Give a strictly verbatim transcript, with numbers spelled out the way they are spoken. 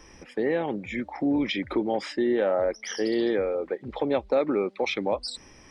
faire. Du coup, j'ai commencé à créer euh, bah, une première table pour chez moi.